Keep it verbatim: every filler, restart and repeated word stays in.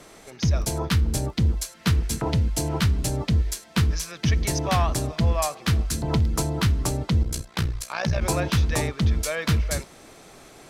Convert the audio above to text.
himself. This is the trickiest part of the whole argument. I was having lunch today with two very good friends.